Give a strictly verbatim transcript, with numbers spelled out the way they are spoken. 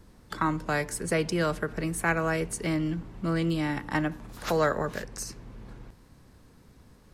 complex is ideal for putting satellites in Molniya and polar orbits.